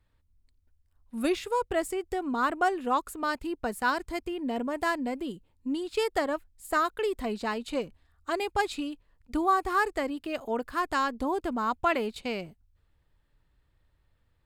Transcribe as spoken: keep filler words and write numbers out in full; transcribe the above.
વિશ્વ પ્રસિદ્ધ માર્બલ રોક્સમાંથી પસાર થતી નર્મદા નદી નીચે તરફ સાંકડી થઈ જાય છે અને પછી ધુંઆધાર તરીકે ઓળખાતા ધોધમાં પડે છે.